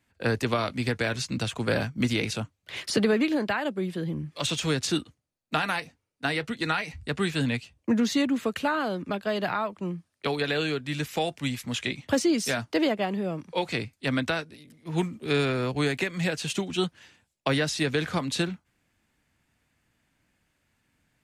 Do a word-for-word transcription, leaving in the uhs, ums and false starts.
Øh, det var Michael Bertelsen, der skulle være mediator. Så det var i virkeligheden dig, der briefede hende? Og så tog jeg tid. Nej, nej. Nej, jeg, nej, jeg briefede hende ikke. Men du siger, du forklarede Margrethe Auken. Jo, jeg lavede jo et lille forbrief måske. Præcis, ja. Det vil jeg gerne høre om. Okay, jamen der, hun øh, ryger igennem her til studiet, og jeg siger velkommen til.